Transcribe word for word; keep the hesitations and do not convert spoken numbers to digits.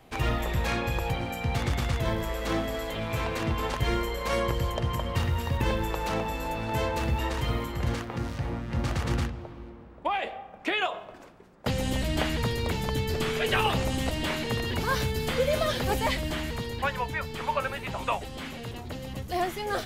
喂 ，Kilo， 你走！啊，呢啲乜？或者發現目標，只不過你未至頭度。你向先啊！